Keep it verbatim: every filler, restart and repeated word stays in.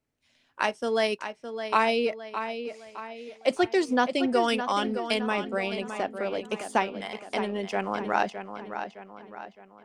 I feel like I feel like I I I it's like there's nothing going on in my brain except for, like, excitement and an adrenaline rush.